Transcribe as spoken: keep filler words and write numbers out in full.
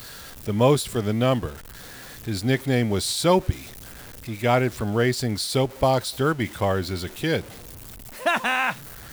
the most for the number. His nickname was Soapy. He got it from racing soapbox derby cars as a kid.